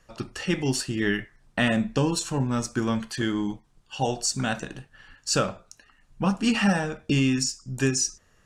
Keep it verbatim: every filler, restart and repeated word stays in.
the tables here, and those formulas belong to Holt's method. So what we have is this